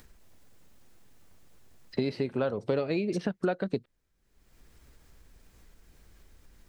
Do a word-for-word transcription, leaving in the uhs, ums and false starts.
Sí, sí, claro. Pero hay esas placas que